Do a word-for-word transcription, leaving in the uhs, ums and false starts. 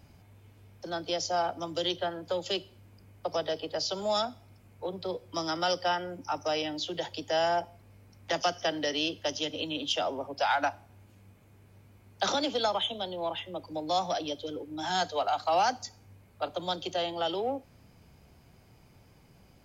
senantiasa memberikan taufik kepada kita semua untuk mengamalkan apa yang sudah kita dapatkan dari kajian ini insyaallah taala. Akhwani fillah rahimani wa rahimakumullah wa ayyatuhal ummahat wal akhawat. Pertemuan kita yang lalu